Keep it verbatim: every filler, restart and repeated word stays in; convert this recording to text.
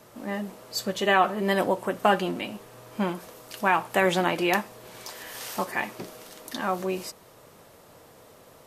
and switch it out, and then it will quit bugging me. Hmm. Wow, there's an idea. Okay. Uh, we